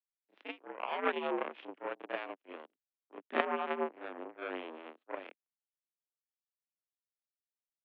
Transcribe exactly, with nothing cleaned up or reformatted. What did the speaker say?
Feet were already in motion toward the battlefield, with Colorado and Marion on his way.